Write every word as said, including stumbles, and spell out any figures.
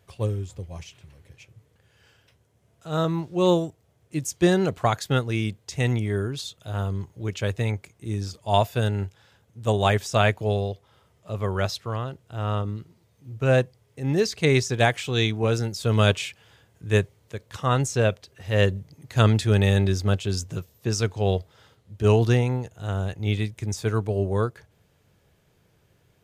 close the Washington location? Um, well, it's been approximately ten years, um, which I think is often the life cycle of a restaurant. Um, but in this case, it actually wasn't so much that the concept had come to an end as much as the physical building uh, needed considerable work.